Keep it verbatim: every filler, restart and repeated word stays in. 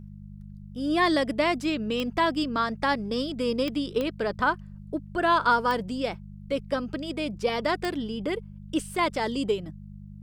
इ'यां लगदा ऐ जे मेह्नता गी मानता नेईं देने दी एह् प्रथा उप्परा आवा 'रदी ऐ ते कंपनी दे जैदातर लीडर इस्सै चाल्ली दे न।